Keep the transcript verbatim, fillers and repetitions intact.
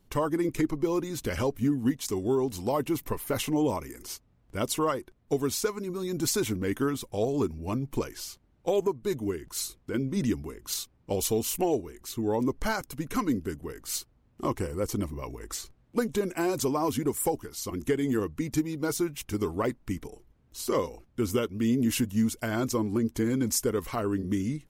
targeting capabilities to help you reach the world's largest professional audience. That's right. Over seventy million decision makers all in one place. All the big wigs, then medium wigs. Also small wigs who are on the path to becoming big wigs. Okay, that's enough about wigs. LinkedIn Ads allows you to focus on getting your B two B message to the right people. So, does that mean you should use ads on LinkedIn instead of hiring me,